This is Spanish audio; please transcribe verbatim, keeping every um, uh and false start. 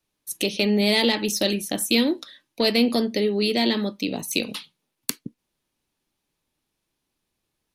que genera la visualización pueden contribuir a la motivación.